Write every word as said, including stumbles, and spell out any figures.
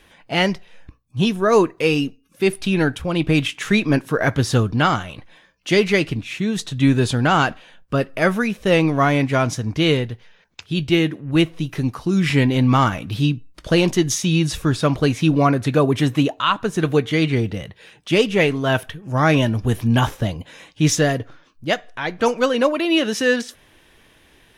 And he wrote a fifteen or twenty page treatment for episode nine. J J can choose to do this or not, but everything Rian Johnson did, he did with the conclusion in mind. He planted seeds for someplace he wanted to go, which is the opposite of what J J did. J J left Rian with nothing. He said, yep, I don't really know what any of this is.